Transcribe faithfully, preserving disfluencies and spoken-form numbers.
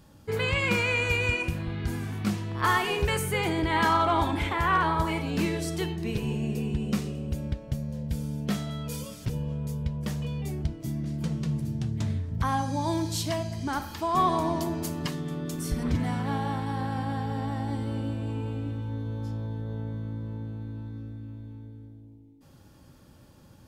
Me, I ain't missing out on how it used to be. I won't check my phone tonight.